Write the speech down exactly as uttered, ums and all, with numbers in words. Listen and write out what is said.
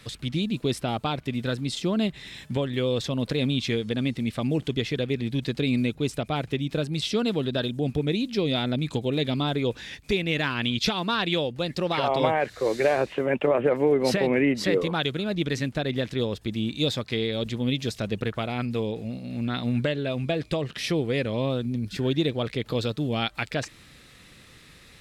Ospiti di questa parte di trasmissione voglio, sono tre amici, veramente mi fa molto piacere averli tutti e tre in questa parte di trasmissione. Voglio dare il buon pomeriggio all'amico collega Mario Tenerani. Ciao Mario, ben trovato. Ciao Marco, grazie, ben trovati a voi, buon Se- pomeriggio. Senti Mario, prima di presentare gli altri ospiti, io so che oggi pomeriggio state preparando una, un, bel, un bel talk show, vero? Ci vuoi dire qualche cosa tu a, a Cas-